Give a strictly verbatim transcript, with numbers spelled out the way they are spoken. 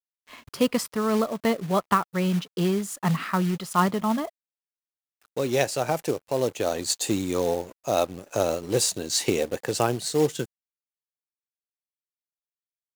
take us through a little bit what that range is and how you decided on it? Well, yes, I have to apologize to your um, uh, listeners here because I'm sort of